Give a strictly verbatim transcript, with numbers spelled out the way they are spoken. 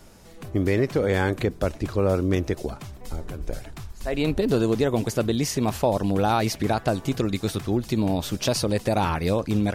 in Veneto e anche particolarmente qua a cantare. Stai riempiendo, devo dire, con questa bellissima formula ispirata al titolo di questo tuo ultimo successo letterario, il mercato